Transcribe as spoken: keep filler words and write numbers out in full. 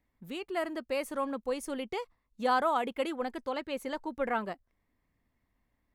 வீட்ல இருந்து பேசுறோம்னு பொய் சொல்லிட்டு, யாரோ அடிக்கடி உனக்கு தொலைபேசில கூப்பிடுறாங்க.